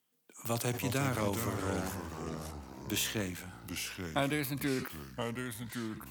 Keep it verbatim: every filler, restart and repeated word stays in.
Wat heb je Wat daarover, heb je daarover uh, beschreven? beschreven? Ah, er is natuurlijk... Ah, er is natuurlijk...